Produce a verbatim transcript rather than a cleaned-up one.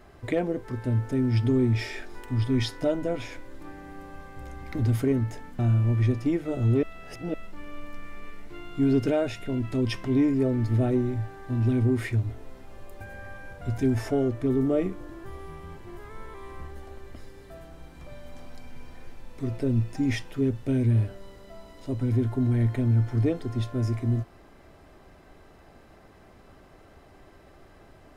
câmara, portanto tem os dois, os dois standards, o da frente a objetiva, a lente, e o de trás, que é onde está o despolido e onde, vai, onde leva o filme. E tem o foil pelo meio, portanto isto é para, só para ver como é a câmera por dentro, isto basicamente